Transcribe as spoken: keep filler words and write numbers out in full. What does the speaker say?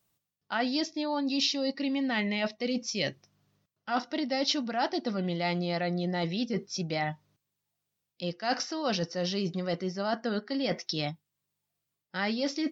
А если он еще и криминальный авторитет? А в придачу брат этого миллионера ненавидит тебя. И как сложится жизнь в этой золотой клетке? А если